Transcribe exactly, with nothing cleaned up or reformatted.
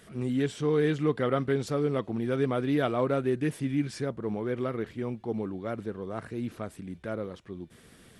Y eso es lo que habrán pensado en la Comunidad de Madrid a la hora de decidirse a promover la región como lugar de rodaje y facilitar a las producciones.